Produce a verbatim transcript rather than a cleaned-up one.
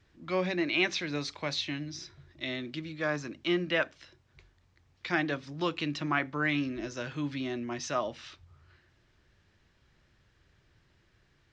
go ahead and answer those questions and give you guys an in-depth kind of look into my brain as a Whovian myself.